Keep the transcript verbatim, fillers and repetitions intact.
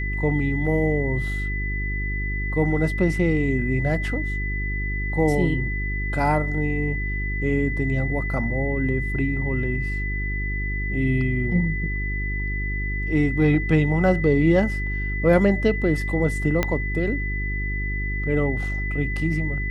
comimos como una especie de, de nachos con Sí. carne, eh, tenían guacamole, frijoles, y Mm. eh, pe- pedimos unas bebidas, obviamente pues como estilo cóctel, pero uf, riquísimas.